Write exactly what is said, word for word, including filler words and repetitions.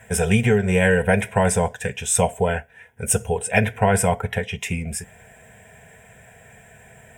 is a leader in the area of enterprise architecture software and supports enterprise architecture teams